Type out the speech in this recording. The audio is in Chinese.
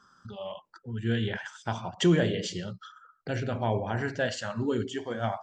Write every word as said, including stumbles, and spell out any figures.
个我觉得也还好，就业也行。但是的话，我还是在想，如果有机会啊。